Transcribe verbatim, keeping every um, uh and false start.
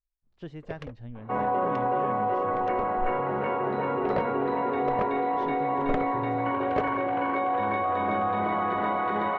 这些家庭成员在二零一二年时候事件中的